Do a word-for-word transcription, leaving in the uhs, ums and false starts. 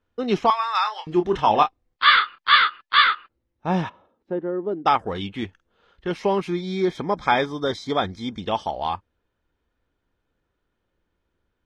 等你刷完碗我们就不吵了。哎呀，在这儿问大伙一句，这双十一什么牌子的洗碗机比较好啊？